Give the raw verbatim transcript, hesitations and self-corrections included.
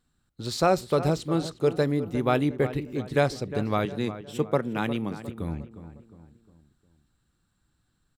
زٕساس ژۄدہَ منٛز کٔر تٔمہِ دیوالی پٮ۪ٹھٕ اِجرا سپدن واجنہِ سپر نانی منٛز تہِ کٲم۔